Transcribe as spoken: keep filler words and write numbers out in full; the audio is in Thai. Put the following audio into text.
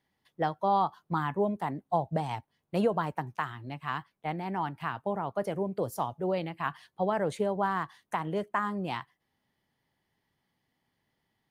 แล้วก็มาร่วมกันออกแบบนโยบายต่างๆนะคะและแน่นอนค่ะพวกเราก็จะร่วมตรวจสอบด้วยนะคะเพราะว่าเราเชื่อว่าการเลือกตั้งเนี่ย